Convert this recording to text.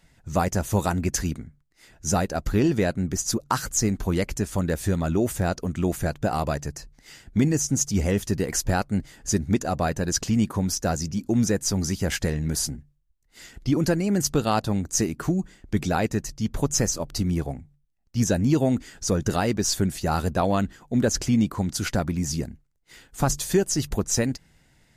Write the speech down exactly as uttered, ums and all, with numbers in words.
weiter vorangetrieben. Seit April werden bis zu achtzehn Projekte von der Firma Lofert und Lofert bearbeitet. Mindestens die Hälfte der Experten sind Mitarbeiter des Klinikums, da sie die Umsetzung sicherstellen müssen. Die Unternehmensberatung C E Q begleitet die Prozessoptimierung. Die Sanierung soll drei bis fünf Jahre dauern, um das Klinikum zu stabilisieren. Fast vierzig Prozent